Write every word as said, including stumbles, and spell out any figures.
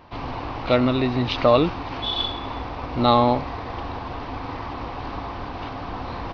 Kernel is installed. Now